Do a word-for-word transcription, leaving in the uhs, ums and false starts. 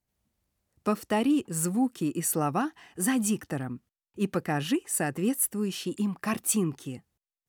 Повтори звуки и слова за диктором и покажи соответствующие им картинки.